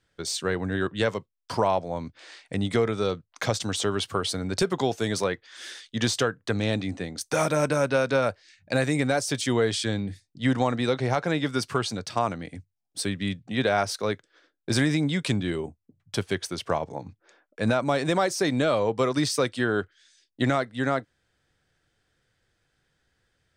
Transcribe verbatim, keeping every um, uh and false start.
right? When you're you have a problem and you go to the customer service person, and the typical thing is like you just start demanding things, da da da da da. And I think in that situation, you'd want to be like, okay, how can I give this person autonomy? So you'd be you'd ask like, is there anything you can do to fix this problem? And that might they might say no, but at least like you're you're not you're not